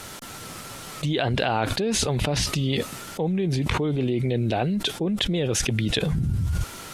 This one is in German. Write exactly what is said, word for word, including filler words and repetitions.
Die Antarktis umfasst die um den Südpol gelegenen Land- und Meeresgebiete.